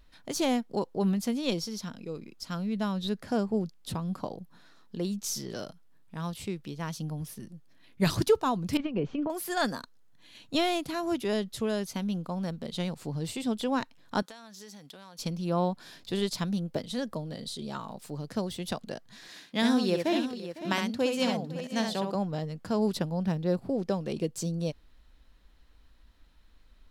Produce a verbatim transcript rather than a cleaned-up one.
而且我我们曾经也是常有常遇到，就是客户窗口离职了，然后去别家新公司，然后就把我们推荐给新公司了呢。因为他会觉得除了产品功能本身有符合需求之外啊，当然这是很重要的前提哦，就是产品本身的功能是要符合客户需求的。然后也可以也蛮推荐我们那时候跟我们客户成功团队互动的一个经验。